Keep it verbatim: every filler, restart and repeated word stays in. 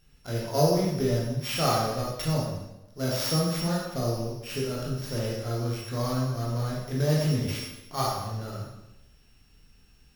I have always been shy about telling, lest some smart fellow sit up and say I was drawing on my imagination. Ah, no.